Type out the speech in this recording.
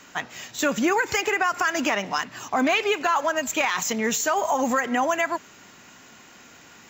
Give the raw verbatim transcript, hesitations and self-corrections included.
So if you were thinking about finally getting one, or maybe you've got one that's gas and you're so over it, no one ever